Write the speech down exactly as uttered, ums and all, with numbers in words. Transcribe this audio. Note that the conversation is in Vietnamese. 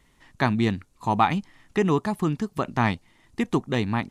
cảng biển, kho bãi, kết nối các phương thức vận tải, tiếp tục đẩy mạnh